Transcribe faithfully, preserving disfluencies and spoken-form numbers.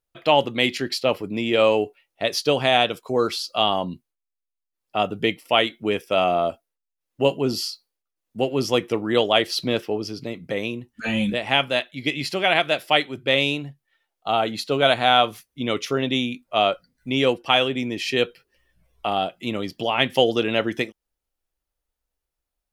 all the Matrix stuff with Neo. Had still had, of course, um, uh, the big fight with uh, what was what was like the real life Smith. What was his name? Bane. Bane. That have that you get. You still got to have that fight with Bane. Uh, you still got to have, you know, Trinity, uh, Neo piloting the ship. Uh, you know, he's blindfolded and everything.